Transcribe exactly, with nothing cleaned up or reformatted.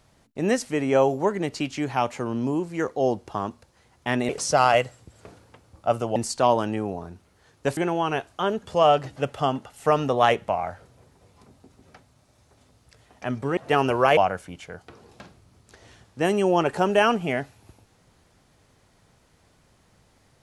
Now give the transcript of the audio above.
In this video, we're going to teach you how to remove your old pump and inside of the install a new one. You're going to want to unplug the pump from the light bar and bring down the right water feature. Then you'll want to come down here